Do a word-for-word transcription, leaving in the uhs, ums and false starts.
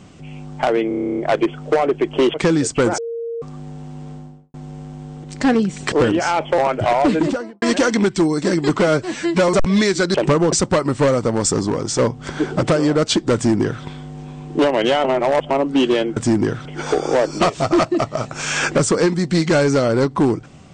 having a disqualification. Kelly Spence. Kelly Spence. Well, you asked for one all the you, can't, you can't give me two. You can't give me because that was a major disappointment for a lot of us as well. So I thought you'd chip that in there. Yeah, man, yeah, man. I was man obedient. That's in there. What? That's what M V P guys are. They're cool.